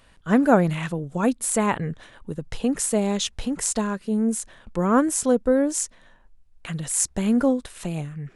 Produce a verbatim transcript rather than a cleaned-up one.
I'm going to have a white satin with a pink sash, pink stockings, bronze slippers, and a spangled fan.